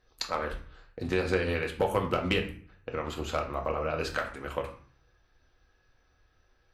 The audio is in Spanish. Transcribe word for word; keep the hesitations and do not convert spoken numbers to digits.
A ver, entiéndase despojo en plan bien. Vamos a usar la palabra descarte mejor.